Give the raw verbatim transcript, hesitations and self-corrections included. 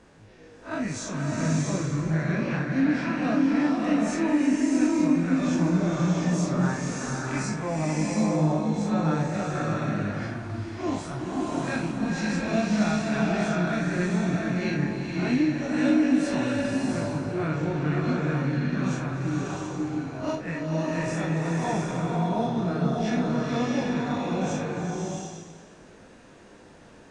Adesso un attenzione che si provano con